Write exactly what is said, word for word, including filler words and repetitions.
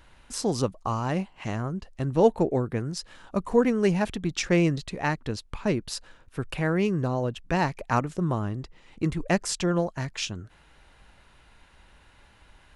Muscles of eye, hand, and vocal organs accordingly have to be trained to act as pipes for carrying knowledge back out of the mind into external action.